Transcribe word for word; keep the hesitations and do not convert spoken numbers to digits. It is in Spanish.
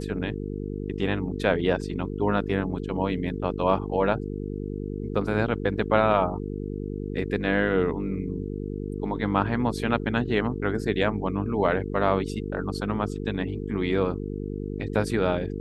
vacaciones y tienen mucha vida así nocturna, tienen mucho movimiento a todas horas. Entonces de repente para eh, tener un, como que más emoción apenas lleguemos, creo que serían buenos lugares para visitar. No sé nomás si tenés incluido estas ciudades.